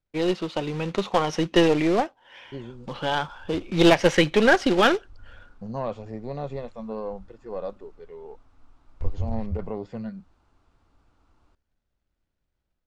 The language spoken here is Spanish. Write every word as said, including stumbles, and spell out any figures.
de sus alimentos con aceite de oliva. Sí. O sea, ¿y las aceitunas igual? No, las aceitunas siguen estando a un precio barato, pero porque son de producción en...